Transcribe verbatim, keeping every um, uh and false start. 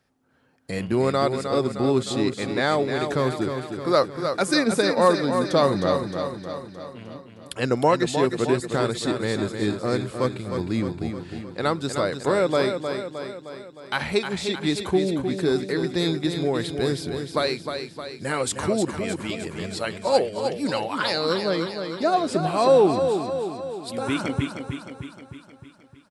and doing all this other bullshit. And now when it comes to, because I, I seen the same article you're talking about. And the market share for this kind of shit, man, is, is unfucking believable. And I'm just like, bro, like, I hate when shit gets cool because everything gets more expensive. Like, now it's cool to be a vegan. It's like, oh, you know, I am like, y'all are some hoes. Stop.